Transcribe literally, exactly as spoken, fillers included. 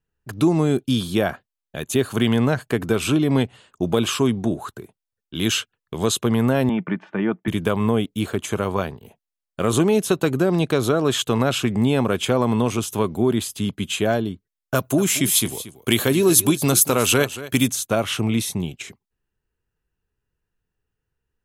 Думаю и я о тех временах, когда жили мы у Большой бухты. Лишь в воспоминании предстает передо мной их очарование. Разумеется, тогда мне казалось, что наши дни омрачало множество горестей и печалей, а пуще всего приходилось быть настороже перед старшим лесничим.